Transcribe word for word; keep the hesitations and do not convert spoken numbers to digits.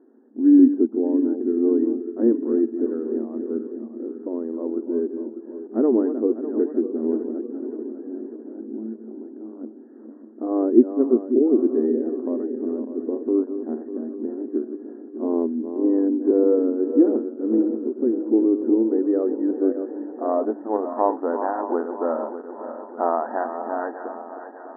really took longer to really, I embraced it early on, but I was falling in love with it. I don't mind posting pictures now. Uh, it's number four of the day at Product Hunt, the Buffer hashtag manager. Um, and, uh, yeah, I mean, it looks like a cool new tool. Maybe I'll use it. Uh, this is one of the problems I've had with, uh, uh, hashtags.